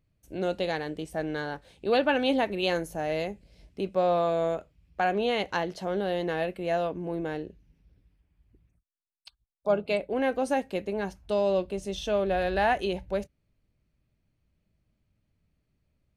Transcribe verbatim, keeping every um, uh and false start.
no te garantizan nada. Igual para mí es la crianza, ¿eh? Tipo, para mí al chabón lo deben haber criado muy mal. Porque una cosa es que tengas todo, qué sé yo, bla, bla, bla, y después